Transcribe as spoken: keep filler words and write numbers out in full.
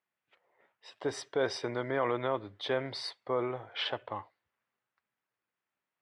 Cette espèce est nommée en l'honneur de James Paul Chapin.